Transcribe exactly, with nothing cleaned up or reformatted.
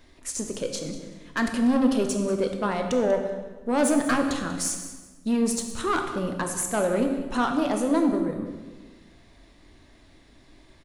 to the kitchen, and communicating with it by a door, was an outhouse, used partly as a scullery, partly as a lumber room.